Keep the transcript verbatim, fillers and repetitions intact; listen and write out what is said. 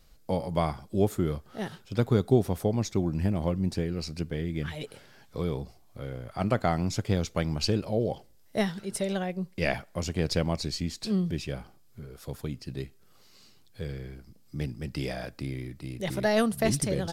og, og var ordfører. Ja. Så der kunne jeg gå fra formandsstolen hen og holde min tale og så tilbage igen. Nej. Jo jo. Øh, andre gange, så kan jeg jo springe mig selv over. Ja, i talerækken. Ja, og så kan jeg tage mig til sidst, mm. hvis jeg øh, får fri til det. Øh, men, men det er... Det, det, ja, for der er jo en fast talerække.